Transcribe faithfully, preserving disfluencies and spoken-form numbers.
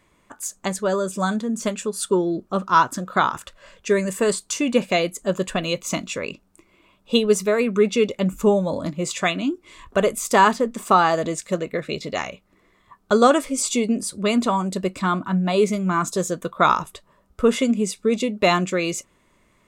as well as London Central School of Arts and Craft during the first two decades of the twentieth century. He was very rigid and formal in his training, but it started the fire that is calligraphy today. A lot of his students went on to become amazing masters of the craft, pushing his rigid boundaries